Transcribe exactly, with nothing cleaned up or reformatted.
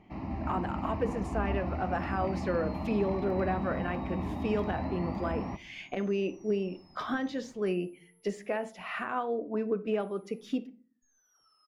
on the opposite side of, of a house or a field or whatever, and I could feel that beam of light. And we we consciously discussed how we would be able to keep